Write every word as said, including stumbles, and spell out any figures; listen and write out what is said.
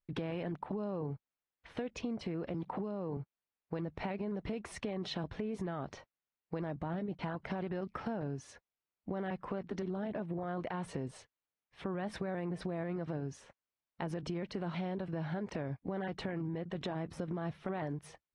Gay and quo. thirteen two and quo. When the peg in the pigskin shall please not. When I buy me Calcutta-built clothes. When I quit the delight of wild asses. For S wearing the swearing of oaths. As a deer to the hand of the hunter, when I turn mid the jibes of my friends.